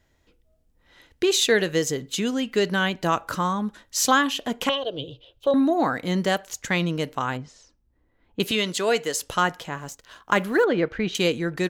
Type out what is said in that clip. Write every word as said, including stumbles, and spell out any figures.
Be sure to visit juliegoodnight.com slash academy for more in-depth training advice. If you enjoyed this podcast, I'd really appreciate your good